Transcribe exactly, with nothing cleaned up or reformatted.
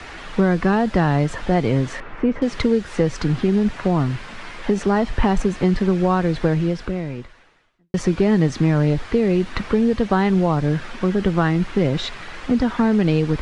Where a god dies, that is, ceases to exist in human form, his life passes into the waters where he is buried. This again is merely a theory to bring the divine water, or the divine fish, into harmony with